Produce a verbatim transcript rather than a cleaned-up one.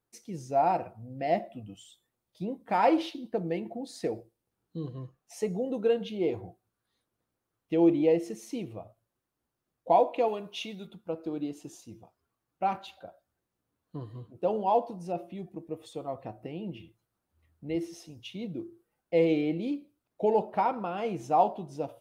pesquisar métodos que encaixem também com o seu. Uhum. Segundo grande erro, teoria excessiva. Qual que é o antídoto para a teoria excessiva? Prática. Uhum. Então, um alto desafio para o profissional que atende, nesse sentido, é ele colocar mais alto desafio